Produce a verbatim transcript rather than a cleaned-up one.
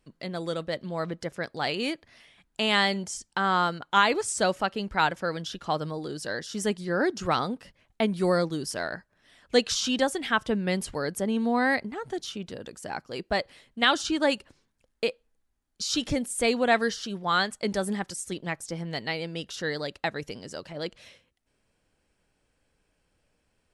in a little bit more of a different light. And um, I was so fucking proud of her when she called him a loser. She's like, you're a drunk and you're a loser. Like, she doesn't have to mince words anymore. Not that she did exactly, but now she like it. She can say whatever she wants and doesn't have to sleep next to him that night and make sure like everything is okay. Like,